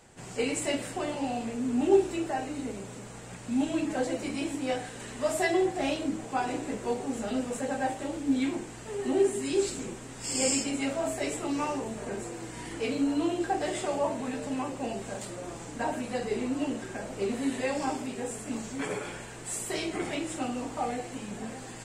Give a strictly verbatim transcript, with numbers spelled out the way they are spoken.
Ele sempre foi um homem muito inteligente, muito. A gente dizia, você não tem quarenta e poucos anos, você já deve ter uns mil, não existe. E ele dizia, vocês são malucas. Ele nunca deixou o orgulho tomar conta da vida dele, nunca. Ele viveu uma vida simples, sempre pensando no coletivo.